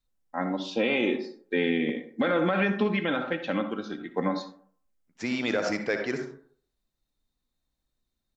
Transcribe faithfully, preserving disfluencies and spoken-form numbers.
Ah, no sé, este... Bueno, más bien tú dime la fecha, ¿no? Tú eres el que conoce. Sí, mira, si te quieres